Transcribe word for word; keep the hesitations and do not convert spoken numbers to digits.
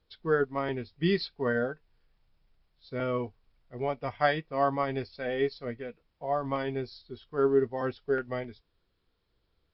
squared minus b squared. So I want the height, r minus a, so I get r minus the square root of r squared minus